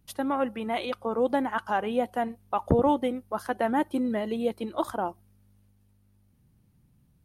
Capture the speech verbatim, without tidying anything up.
مجتمع البناء قروضاً عقارية وقروض وخدمات مالية أخرى.